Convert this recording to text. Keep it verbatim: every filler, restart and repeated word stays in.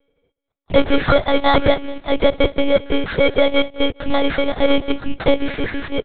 I prefer I got I got the